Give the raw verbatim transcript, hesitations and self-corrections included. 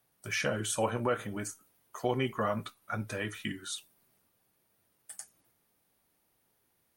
The show saw him working with Corny Grant and Dave Hughes.